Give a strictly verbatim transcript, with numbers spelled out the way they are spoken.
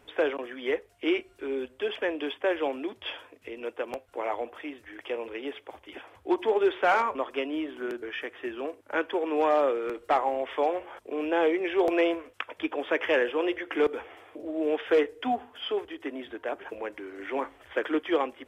stage en juillet et euh, deux semaines de stage en août, et notamment pour la reprise du calendrier sportif. Autour de ça, on organise euh, chaque saison un tournoi euh, parents-enfants. On a une journée qui est consacrée à la journée du club, où on fait tout sauf du tennis de table au mois de juin. Ça clôture un petit